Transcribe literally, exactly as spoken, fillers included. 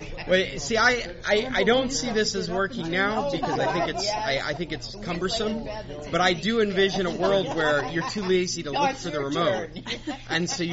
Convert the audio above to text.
Wait, see, I, I, I don't see this as working now because I think it's I, I think it's cumbersome. But I do envision a world where you're too lazy to look for the remote, and so you